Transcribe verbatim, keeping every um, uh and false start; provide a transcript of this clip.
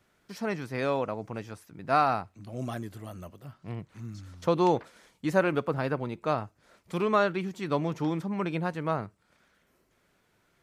추천해주세요 라고 보내주셨습니다. 너무 많이 들어왔나 보다. 음. 음. 저도 이사를 몇 번 다니다 보니까 두루마리 휴지 너무 좋은 선물이긴 하지만